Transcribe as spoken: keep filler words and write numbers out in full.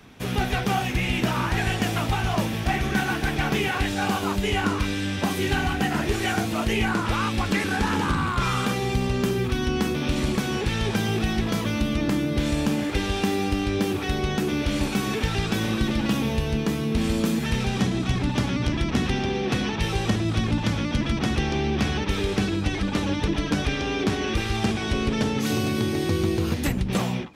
Sustancia prohibida en el destapado, en una lata que había, estaba vacía, oxidada de la lluvia del otro día. ¡Agua que regala!